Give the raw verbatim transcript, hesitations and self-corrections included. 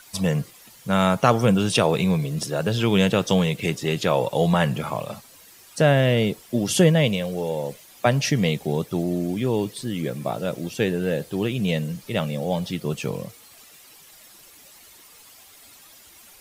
那大部分都是叫我英文名字啊，但是如果你要叫中文，也可以直接叫我欧曼就好了。在五岁那一年，我搬去美国读幼稚园吧，对，五岁对不对？读了一年一两年，我忘记多久了。